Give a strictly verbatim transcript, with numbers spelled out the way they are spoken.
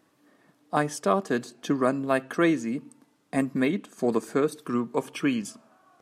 I started to run like crazy and made for the first group of trees.